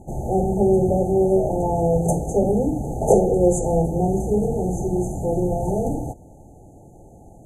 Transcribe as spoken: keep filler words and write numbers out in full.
Um, her level of training is of nineteen and she's forty-nine.